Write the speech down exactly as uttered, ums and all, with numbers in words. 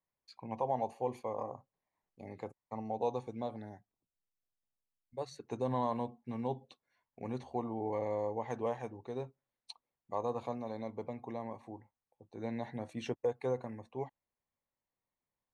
بس كنا طبعا أطفال، ف يعني كانت كان الموضوع ده في دماغنا يعني. بس ابتدينا ننط ننط وندخل و- واحد واحد وكده. بعدها دخلنا لقينا البيبان كلها مقفولة، فابتدينا إن إحنا في شباك كده كان مفتوح.